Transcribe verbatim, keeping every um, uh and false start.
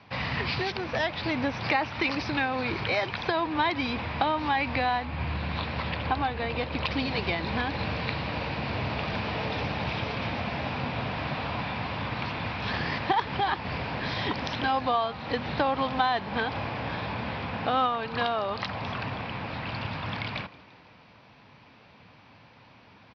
This is actually disgusting, Snowy. It's so muddy. Oh my god. How am I going to get you clean again, huh? Snowballs. It's total mud, huh? Oh no.